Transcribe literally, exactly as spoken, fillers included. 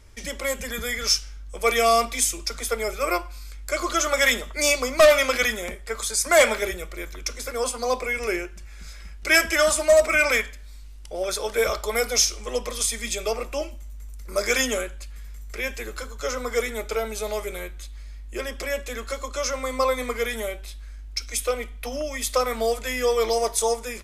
И ти пријатели да играш варијанти су. Чакај стани овде, добро? Како каже Магарињо? Нема и мали Магарињо. Како се смее Магарињо, пријатели. Чакај стани, ово сме мала прилет. Пријатели, ово сме мала прилет. Овде, ако не знаеш, врло брзо си виден. Добро ту? Магарињо, ет. Пријателju, како каже Магарињо, треба ми за новина, ет. Јели, пријателju, како каже мој малени Магарињо, ет. Чакај, стани ту и станем овде и овој ловац овде и